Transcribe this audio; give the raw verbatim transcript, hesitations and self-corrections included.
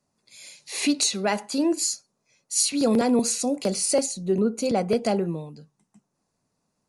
Fitch Ratings suit en annonçant qu'elle cesse de noter la dette allemande.